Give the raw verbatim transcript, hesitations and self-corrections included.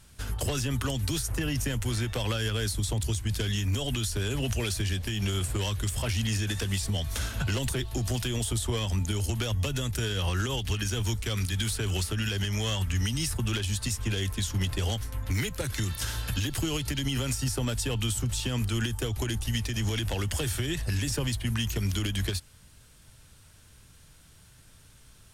Troisième plan d'austérité imposé par l'A R S au centre hospitalier Nord de Sèvres. Pour la C G T, il ne fera que fragiliser l'établissement. L'entrée au Panthéon ce soir de Robert Badinter. L'ordre des avocats des Deux-Sèvres salue la mémoire du ministre de la Justice qu'il a été sous Mitterrand, mais pas que. Les priorités deux mille vingt-six en matière de soutien de l'État aux collectivités dévoilées par le préfet. Les services publics de l'éducation.